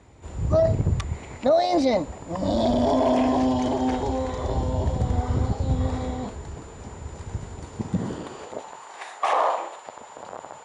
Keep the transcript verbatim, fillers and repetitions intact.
Look, no engine.